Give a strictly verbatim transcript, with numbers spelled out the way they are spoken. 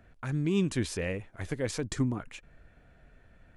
I mean to say, I think I said too much.